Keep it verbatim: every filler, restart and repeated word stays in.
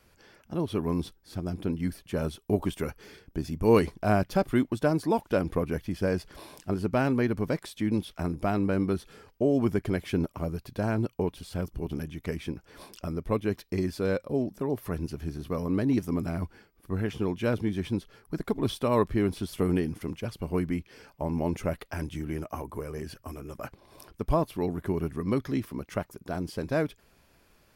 and also runs Southampton Youth Jazz Orchestra. Busy boy. Uh, Taproot was Dan's lockdown project, he says, and is a band made up of ex-students and band members, all with a connection either to Dan or to Southport and education. And the project is, uh, oh, they're all friends of his as well, and many of them are now professional jazz musicians, with a couple of star appearances thrown in from Jasper Hoiby on one track and Julian Arguelles on another. The parts were all recorded remotely from a track that Dan sent out,